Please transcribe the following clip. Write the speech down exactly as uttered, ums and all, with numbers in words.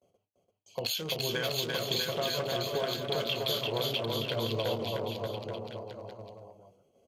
Els seus models participaven en quasi tots els segons en el camp de la